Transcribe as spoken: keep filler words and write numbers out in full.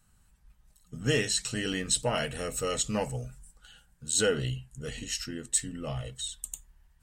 This clearly inspired her first novel, "Zoe: The History of Two Lives".